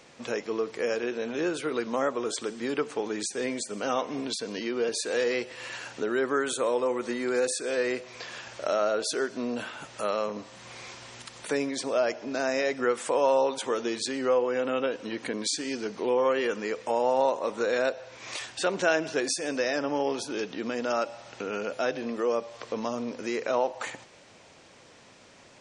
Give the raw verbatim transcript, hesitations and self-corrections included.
Take a look at it, and it is really marvelously beautiful, these things, the mountains in the U S A, the rivers all over the U S A, uh, certain um, things like Niagara Falls where they zero in on it, and you can see the glory and the awe of that. Sometimes they send animals that you may not, uh, I didn't grow up among the elk